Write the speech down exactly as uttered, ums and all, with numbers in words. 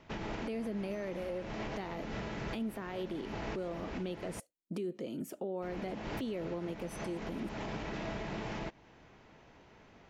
there's a narrative that anxiety will make us do things, or that fear will make us do things.